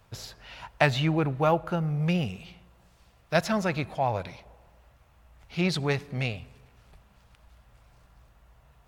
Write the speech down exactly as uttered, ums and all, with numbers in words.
as you would welcome me. That sounds like equality. He's with me.